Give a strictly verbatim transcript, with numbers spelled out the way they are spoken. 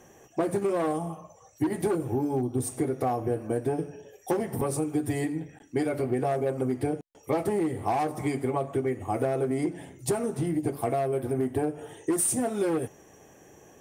මම විවිධ වූ දුෂ්කරතාවයන් මැද කොවිඩ් වසංගතයෙන් මේ රට වෙලා ගන්න විට රටේ ආර්ථික ක්‍රමක්‍රමයෙන් හඩාල වී ජන ජීවිත කඩා වැටෙන විට ඒ සියල්ල